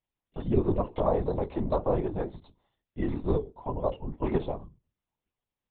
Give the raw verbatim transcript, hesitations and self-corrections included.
Hier sind auch drei seiner Kinder beigesetzt: Ilse, Konrad und Brigitta.